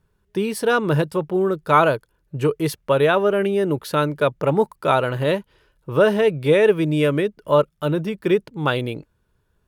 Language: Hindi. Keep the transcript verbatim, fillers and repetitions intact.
तीसरा महत्वपूर्ण कारक जो इस पर्यावरणीय नुकसान का प्रमुख कारण है, वह है गैर विनियमित और अनधिकृत माइनिंग।